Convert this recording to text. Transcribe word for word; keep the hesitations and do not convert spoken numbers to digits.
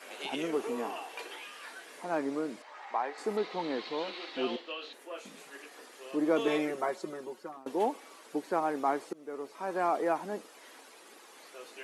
받는 것이냐? 하나님은 말씀을 통해서 우리가 매일 말씀을 묵상하고 묵상할 말씀대로 살아야 하는